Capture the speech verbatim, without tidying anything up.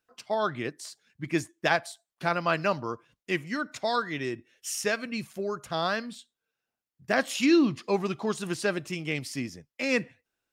targets, because that's kind of my number, if you're targeted seventy-four times, that's huge over the course of a seventeen game season. And